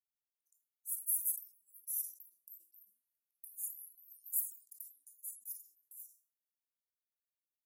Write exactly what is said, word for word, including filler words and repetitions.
Since discovering circular piping, Godzilla has built hundreds of scripts.